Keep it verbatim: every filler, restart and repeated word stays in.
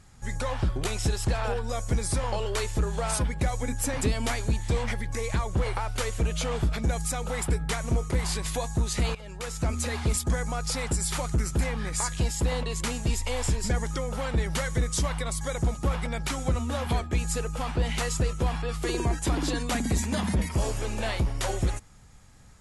We go wings to the sky, all up in the zone, all the way for the ride. So we got what it takes, damn right we do. Every day I wait, I pray for the truth. Enough time wasted, got no more patience. Fuck who's hating, risk I'm taking. Spread my chances, fuck this dimness. I can't stand this, need these answers. Marathon running, revving the truck, and I sped up, I'm bugging, I do what I'm loving. My beat to the pumping, head stay bumping, fame I'm touching like it's nothing. Overnight, over.